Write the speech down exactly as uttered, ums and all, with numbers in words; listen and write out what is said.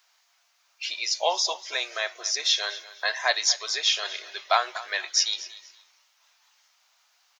He is also playing my position and had his position in the Bank Melli team.